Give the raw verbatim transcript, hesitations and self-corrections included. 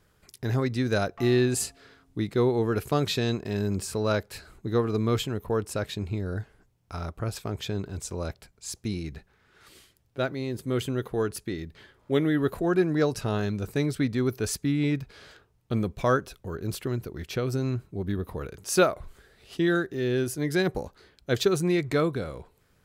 And how we do that is we go over to function and select, we go over to the motion record section here, uh, press function and select speed. That means motion record speed. When we record in real time, the things we do with the speed and the part or instrument that we've chosen will be recorded. So here is an example. I've chosen the agogo.